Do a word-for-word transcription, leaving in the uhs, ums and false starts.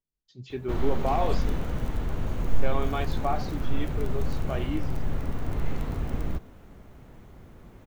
sentido global, assim. Então é mais fácil de ir para os outros países.